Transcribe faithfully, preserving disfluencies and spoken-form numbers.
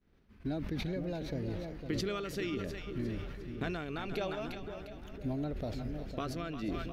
ना पिछले वाला सही है, पिछले वाला सही है है ना। नाम क्या हुआ? मंगल पासवान। पासवान जी,